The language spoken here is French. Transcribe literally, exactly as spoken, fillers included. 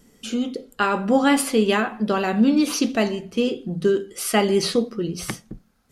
Études à Boracéia dans la municipalité de Salesópolis.